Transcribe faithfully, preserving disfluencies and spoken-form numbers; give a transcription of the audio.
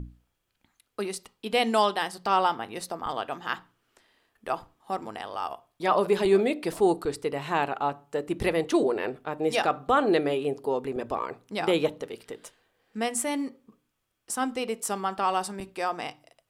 Och just i den åldern så talar man just om alla de här då hormonella och... Ja, och vi har ju mycket fokus till det här, att, till preventionen. Att ni ska ja. banne mig inte gå och bli med barn. Ja. Det är jätteviktigt. Men sen, samtidigt som man talar så mycket om